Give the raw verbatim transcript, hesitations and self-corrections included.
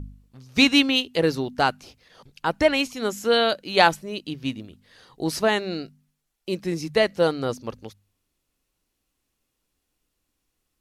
видими резултати. А те наистина са ясни и видими. Освен интензитета на смъртността,